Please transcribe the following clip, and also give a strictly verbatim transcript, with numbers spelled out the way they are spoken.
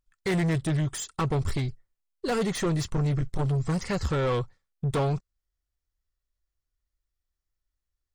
et lunettes de luxe à bon prix. La réduction est disponible pendant vingt-quatre heures, donc